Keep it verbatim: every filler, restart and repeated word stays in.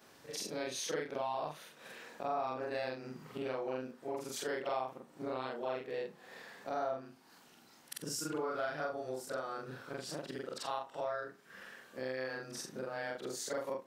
and I just scrape it off. Um, and then, you know, when once it's scraped off, then I wipe it. Um, this is the door that I have almost done. I just have to get the top part, and then I have to scuff up